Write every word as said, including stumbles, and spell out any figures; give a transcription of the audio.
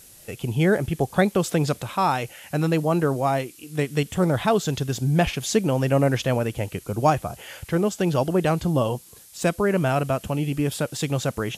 they can hear, and people crank those things up to high, and then they wonder why they, they turn their house into this mesh of signal, and they don't understand why they can't get good Wi-Fi. Turn those things all the way down to low, separate them out, about twenty decibels of se- signal separation,